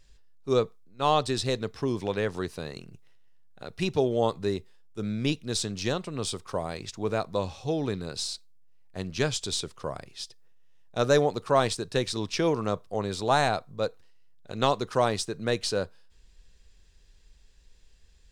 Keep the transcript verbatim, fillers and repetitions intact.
who nods his head in approval at everything. Uh, people want the, the meekness and gentleness of Christ without the holiness and justice of Christ. Uh, they want the Christ that takes little children up on his lap, but uh, not the Christ that makes a